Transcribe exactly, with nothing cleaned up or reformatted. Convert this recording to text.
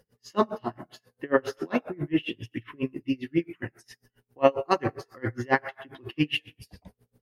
Sometimes there are slight revisions between these reprints, while others are exact duplications.